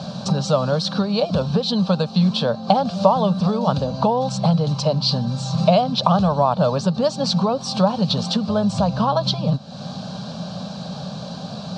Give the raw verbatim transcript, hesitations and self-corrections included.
Business owners create a vision for the future and follow through on their goals and intentions. Ange Honorato is a business growth strategist who blends psychology and